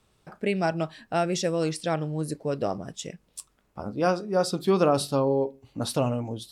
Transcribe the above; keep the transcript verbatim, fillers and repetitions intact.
primarno a, više voliš stranu muziku od domaće? Pa ja, ja sam ti odrastao na stranoj muzici.